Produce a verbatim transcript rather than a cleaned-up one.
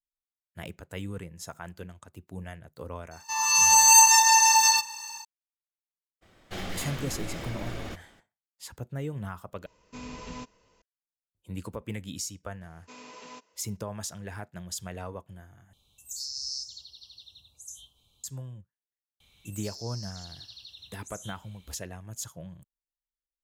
na ipatayo rin sa kanto ng Katipunan at Aurora. Siyempre sa isip ko noon, sapat na yung nakakapag- Hindi ko pa pinag-iisipan na sintomas ang lahat ng mas malawak na mong ideya ko na dapat na akong magpasalamat sa kung